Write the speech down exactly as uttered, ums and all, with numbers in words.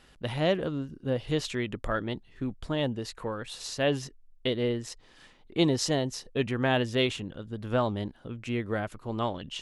The head of the history department who planned this course says it is, in a sense, a dramatization of the development of geographical knowledge.